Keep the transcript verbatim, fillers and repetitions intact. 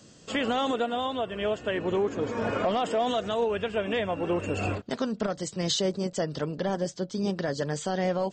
Svi znamo da na omladini ostaje budućnost, ali naša omladina u ovoj državi nema budućnosti. Nakon protestne šetnje centrom grada, stotinje građana Sarajeva